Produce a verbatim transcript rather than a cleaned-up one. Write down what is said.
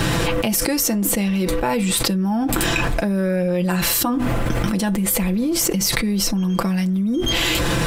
est-ce que ça ne serait pas justement euh, la fin, on va dire, des services? Est-ce qu'ils sont là encore la nuit?